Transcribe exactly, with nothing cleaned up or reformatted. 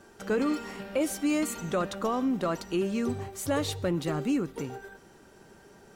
करो S B S dot com dot A you slash Punjabi उत्ते।